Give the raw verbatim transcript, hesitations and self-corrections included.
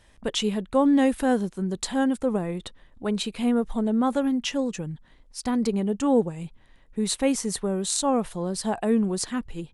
but she had gone no further than the turn of the road when she came upon a mother and children standing in a doorway, whose faces were as sorrowful as her own was happy.